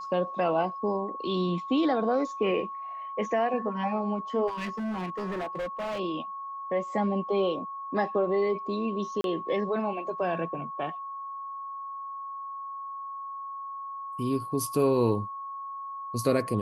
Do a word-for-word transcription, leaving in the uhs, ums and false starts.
buscar trabajo. Y sí, la verdad es que estaba recordando mucho esos momentos de la prepa y precisamente me acordé de ti y dije, es buen momento para reconectar. Sí, justo, justo ahora que